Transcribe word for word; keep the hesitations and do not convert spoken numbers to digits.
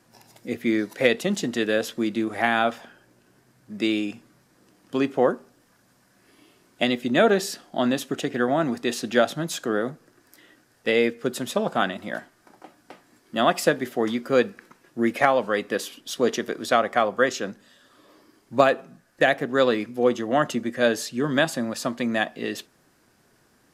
If you pay attention to this, we do have the bleed port. And if you notice on this particular one with this adjustment screw, they've put some silicone in here. Now, like I said before, you could recalibrate this switch if it was out of calibration, but that could really void your warranty because you're messing with something that is